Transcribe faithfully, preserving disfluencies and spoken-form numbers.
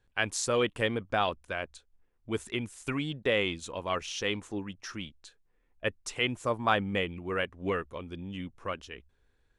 And so it came about that, within three days of our shameful retreat, a tenth of my men were at work on the new project.